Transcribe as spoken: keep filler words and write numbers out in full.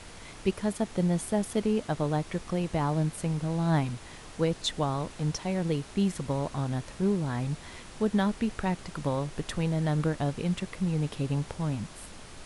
because of the necessity of electrically balancing the line, which, while entirely feasible on a through line, would not be practicable between a number of intercommunicating points.